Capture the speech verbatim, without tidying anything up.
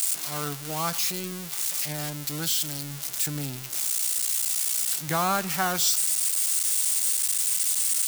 are watching and listening to me. God has